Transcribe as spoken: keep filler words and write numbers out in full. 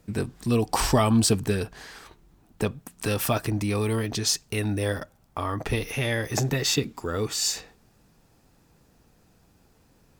the little crumbs of the the the fucking deodorant just in their armpit hair. Isn't that shit gross?